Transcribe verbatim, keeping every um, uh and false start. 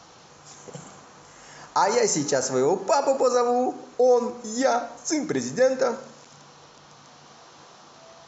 А я сейчас своего папу позову. Он, я, сын президента.